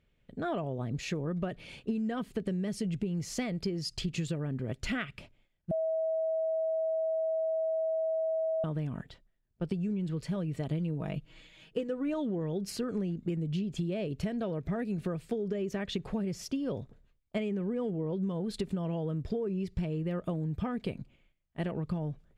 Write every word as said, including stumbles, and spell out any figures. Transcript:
Not all, I'm sure, but enough that the message being sent is teachers are under attack. Well, they aren't. But the unions will tell you that anyway. In the real world, certainly in the G T A, ten dollars parking for a full day is actually quite a steal. And in the real world, most, if not all, employees pay their own parking. I don't recall